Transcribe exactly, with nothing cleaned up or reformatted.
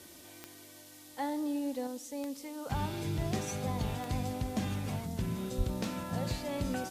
and you don't seem to understand. A shame you